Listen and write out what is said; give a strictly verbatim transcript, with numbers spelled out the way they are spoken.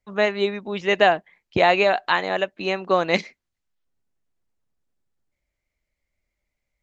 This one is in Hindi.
मैं ये भी पूछ लेता कि आगे आने वाला पीएम कौन है।